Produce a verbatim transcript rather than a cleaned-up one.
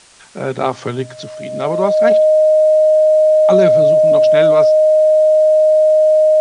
äh, da völlig zufrieden. Aber du hast recht. Alle versuchen noch schnell was